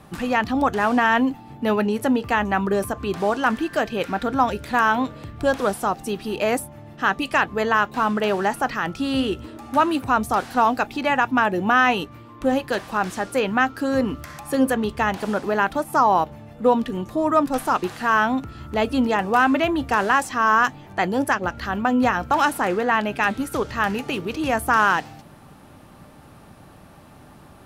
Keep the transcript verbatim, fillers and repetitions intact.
พยานทั้งหมดแล้วนั้นในวันนี้จะมีการนำเรือสปีดโบ๊ทลำที่เกิดเหตุมาทดลองอีกครั้งเพื่อตรวจสอบ จี พี เอส หาพิกัดเวลาความเร็วและสถานที่ว่ามีความสอดคล้องกับที่ได้รับมาหรือไม่เพื่อให้เกิดความชัดเจนมากขึ้นซึ่งจะมีการกำหนดเวลาทดสอบรวมถึงผู้ร่วมทดสอบอีกครั้งและยืนยันว่าไม่ได้มีการล่าช้าแต่เนื่องจากหลักฐานบางอย่างต้องอาศัยเวลาในการพิสูจน์ทางนิติวิทยาศาสตร์